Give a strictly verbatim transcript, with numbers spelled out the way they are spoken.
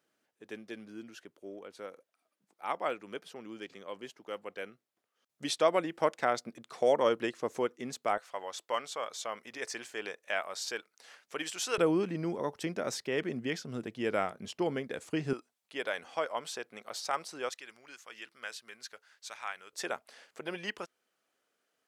den, den viden, du skal bruge. Altså, arbejder du med personlig udvikling, og hvis du gør, hvordan? Vi stopper lige podcasten et kort øjeblik for at få et indspark fra vores sponsor, som i det her tilfælde er os selv. Fordi hvis du sidder derude lige nu og kunne tænke dig at skabe en virksomhed, der giver dig en stor mængde af frihed, giver dig en høj omsætning, og samtidig også giver dig mulighed for at hjælpe en masse mennesker, så har jeg noget til dig. For nemlig lige præcis